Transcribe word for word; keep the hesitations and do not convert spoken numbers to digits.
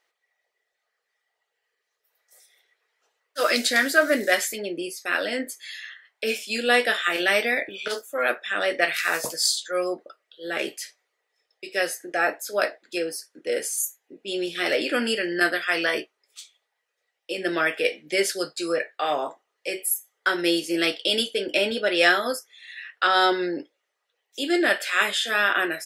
So in terms of investing in these palettes, if you like a highlighter, look for a palette that has the strobe light, because that's what gives this beamy highlight. You don't need another highlight in the market. This will do it all. It's amazing. Like anything anybody else, um even Natasha, Anastasia,